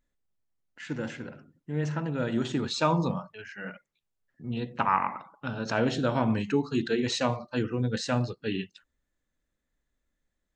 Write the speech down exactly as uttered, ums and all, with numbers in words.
是的，是的，因为它那个游戏有箱子嘛，就是你打呃打游戏的话，每周可以得一个箱子，它有时候那个箱子可以